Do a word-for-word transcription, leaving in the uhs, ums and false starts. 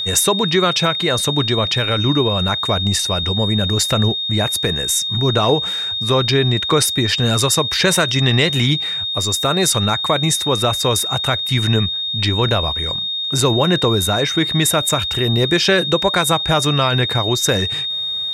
Je sobudźěwačarki a sobudźěwačera ludoweho nakładnictwa Domowina dostanu viac peněz. Bodał, zodźe nitko spiešne a zo so přesadźiny nedli a zostane so nakładnictwo zaso z atraktivnym dźěwodawarjom. Zo one to w zajszłych miesacach tre nebieše dopokaza personalny karusel,